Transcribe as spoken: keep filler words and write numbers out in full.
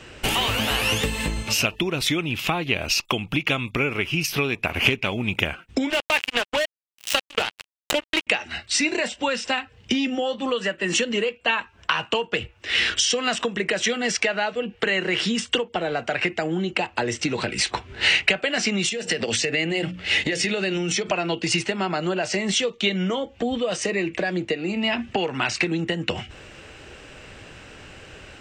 Saturación y fallas complican preregistro de tarjeta única. Una página web saturada, complicada, sin respuesta y módulos de atención directa a tope. Son las complicaciones que ha dado el preregistro para la tarjeta única al estilo Jalisco, que apenas inició este doce de enero. Y así lo denunció para Notisistema Manuel Asensio, quien no pudo hacer el trámite en línea por más que lo intentó.